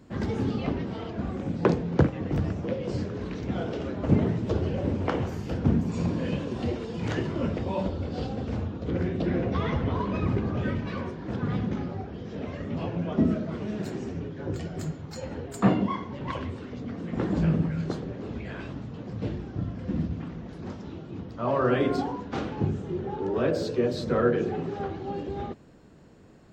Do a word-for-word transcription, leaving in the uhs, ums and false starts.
All right, let's get started.